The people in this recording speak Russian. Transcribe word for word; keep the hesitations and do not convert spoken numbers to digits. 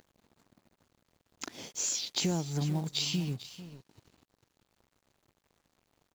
Сейчас замолчи.